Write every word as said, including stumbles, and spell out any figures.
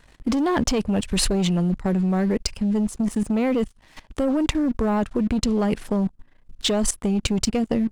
It did not take much persuasion on the part of Margaret to convince Missus Meredith that a winter abroad would be delightful, just they two together.